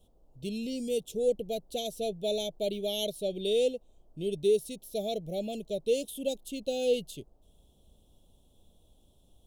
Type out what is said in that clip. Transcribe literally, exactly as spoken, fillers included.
दिल्ली में छोट बच्चा सब वाला परिवार सब लेल निर्देशित शहर भ्रमण कतेक सुरक्षित अछि?